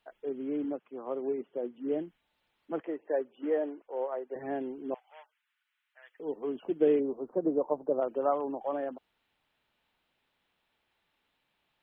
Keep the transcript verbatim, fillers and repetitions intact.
celiyey markii hore way istaajiyeen markay istaajiyeen oo ay dhaheen wuxuu isku dayay wuxuu iska dhigay qof gadaal gadaal u noqonaya